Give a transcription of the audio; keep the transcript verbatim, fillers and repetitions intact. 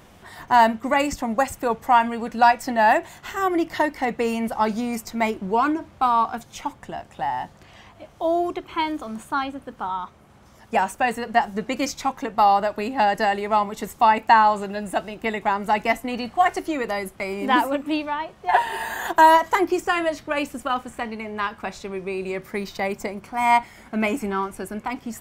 Um, Grace from Westfield Primary would like to know, how many cocoa beans are used to make one bar of chocolate, Claire? It all depends on the size of the bar. Yeah, I suppose that, that the biggest chocolate bar that we heard earlier on, which was five thousand and something kilograms, I guess needed quite a few of those beans. That would be right, yeah. Uh, thank you so much, Grace, as well, for sending in that question. We really appreciate it. And Claire, amazing answers. And thank you